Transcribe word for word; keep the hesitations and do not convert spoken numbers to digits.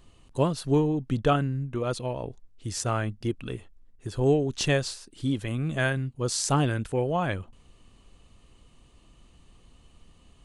God's will be done to us all. He sighed deeply, his whole chest heaving, and was silent for a while.